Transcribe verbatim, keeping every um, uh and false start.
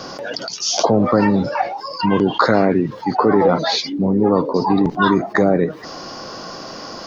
Kompanyi Murukali ikorera mu nyubako iri muri gare